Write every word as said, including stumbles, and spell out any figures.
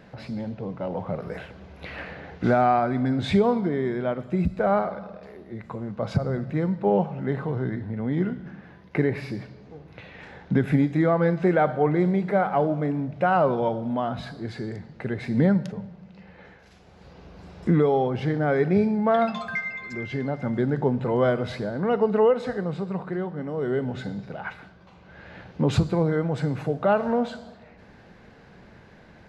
nacimiento de Carlos Gardel. La dimensión de, del artista, eh, con el pasar del tiempo, lejos de disminuir, crece. Definitivamente la polémica ha aumentado aún más ese crecimiento. Lo llena de enigma, lo llena también de controversia. En una controversia que nosotros creo que no debemos entrar. Nosotros debemos enfocarnos